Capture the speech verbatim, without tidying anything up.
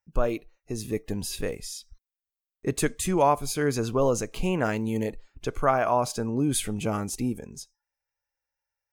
bite his victim's face. It took two officers as well as a canine unit to pry Austin loose from John Stevens.